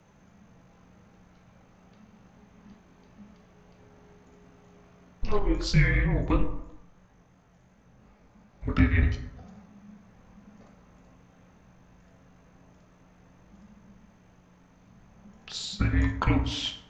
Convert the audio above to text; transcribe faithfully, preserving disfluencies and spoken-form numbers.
Probably say open. Put it in. Say close.